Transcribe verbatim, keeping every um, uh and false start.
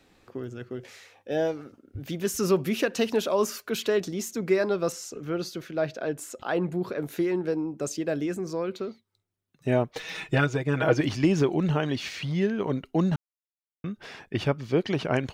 Cool, sehr cool. Äh, wie bist du so büchertechnisch aufgestellt? Liest du gerne? Was würdest du vielleicht als ein Buch empfehlen, wenn das jeder lesen sollte? Ja, ja, sehr gerne. Also ich lese unheimlich viel und unheimlich. Ich habe wirklich ein